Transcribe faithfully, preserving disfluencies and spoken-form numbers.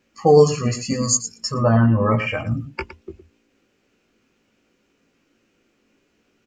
Poles refused to learn Russian.